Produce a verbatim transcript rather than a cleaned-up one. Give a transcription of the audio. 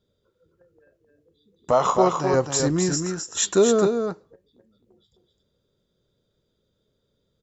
Походный оптимист. Что?